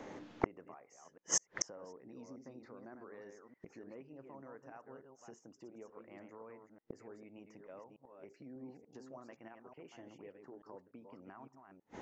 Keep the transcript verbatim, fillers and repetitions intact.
the device. So an easy thing to remember is, if you're making a phone or a tablet, System Studio for Android is where you need to go. If you just want to make an application, we have a tool called Beacon Mount.